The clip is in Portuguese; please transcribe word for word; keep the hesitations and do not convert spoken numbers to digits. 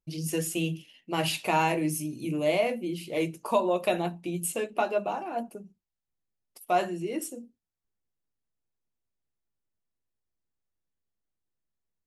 ingredientes assim mais caros e, e leves, aí tu coloca na pizza e paga barato. Tu fazes isso?